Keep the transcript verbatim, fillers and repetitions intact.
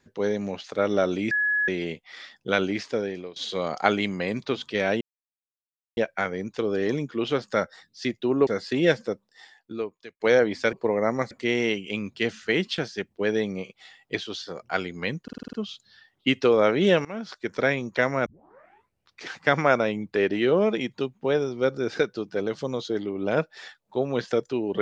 puede mostrar la lista de, la lista de los uh, alimentos que hay adentro de él, incluso hasta si tú lo así, hasta lo te puede avisar programas que en qué fecha se pueden eh, esos uh, alimentos, y todavía más que traen cámara cámara interior y tú puedes ver desde tu teléfono celular cómo está tu